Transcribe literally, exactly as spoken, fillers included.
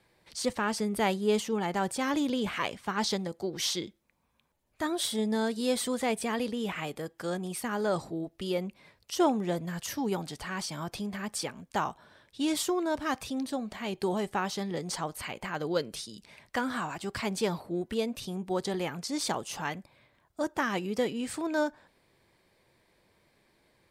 是发生在耶稣来到加利利海发生的故事。当时呢，耶稣在加利利海的格尼撒勒湖边，众人啊簇拥着他，想要听他讲道。耶稣呢怕听众太多会发生人潮踩踏的问题，刚好啊就看见湖边停泊着两只小船，而打鱼的渔夫呢